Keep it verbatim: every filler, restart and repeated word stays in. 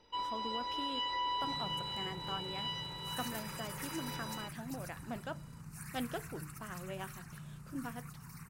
เขารู้ว่าพี่ต้องออกจากงานตอนเนี้ยกำลังใจที่มันทำมาทั้งหมดอะมันก็มันก็สูญเปล่าเลยอะค่ะคุณบาส